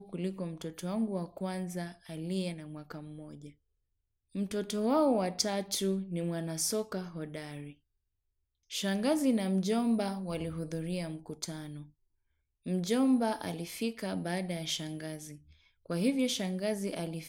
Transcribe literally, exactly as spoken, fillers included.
kuliko mtoto wangu wa kwanza aliye na mwaka mmoja. Mtoto wao wa tatu ni mwanasoka hodari. Shangazi na mjomba walihudhuria mkutano. Mjomba alifika baada ya shangazi. Kwa hivyo shangazi alifika